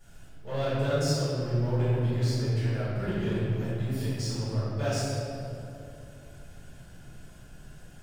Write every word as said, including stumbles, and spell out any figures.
Well, I've done some remote interviews and they turned out pretty good. I do think some of our best